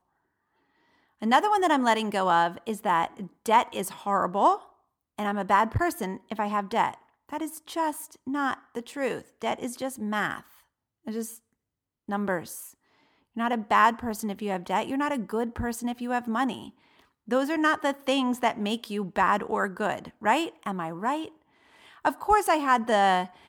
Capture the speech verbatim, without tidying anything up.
Another one that I'm letting go of is that debt is horrible and I'm a bad person if I have debt. That is just not the truth. Debt is just math. It's just numbers. You're not a bad person if you have debt. You're not a good person if you have money. Those are not the things that make you bad or good, right? Am I right? Of course, I had the